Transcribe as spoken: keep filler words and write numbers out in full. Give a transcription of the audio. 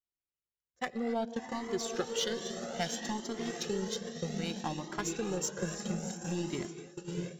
Technological disruption has totally changed the way our customers consume media.